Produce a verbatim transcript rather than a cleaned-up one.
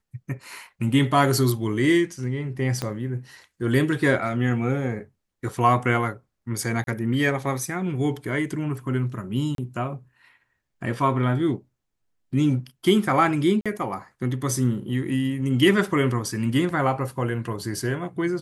Ninguém paga seus boletos, ninguém tem a sua vida. Eu lembro que a, a minha irmã, eu falava pra ela começar a ir na academia, ela falava assim, ah, não vou, porque aí todo mundo fica olhando pra mim e tal. Aí eu falava pra ela, viu? nin- Quem tá lá, ninguém quer tá lá. Então, tipo assim, e, e ninguém vai ficar olhando pra você, ninguém vai lá pra ficar olhando pra você. Isso aí é uma coisa